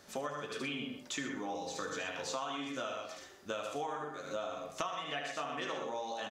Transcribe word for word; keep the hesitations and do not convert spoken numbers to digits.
fourth between two rolls, for example. So I'll use the, the, four, the thumb index thumb middle roll and